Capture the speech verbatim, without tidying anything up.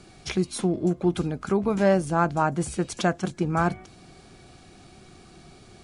Šlicu u kulturne krugove za dvadeset četvrti mart.